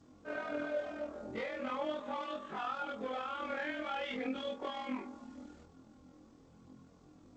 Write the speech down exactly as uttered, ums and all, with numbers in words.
ये नौ सौ साल गुलाम रहने वाली हिंदू कौम